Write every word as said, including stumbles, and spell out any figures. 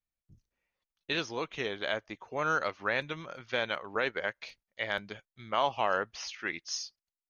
It is located at the corner of Random van Riebeeck and Malharbe streets.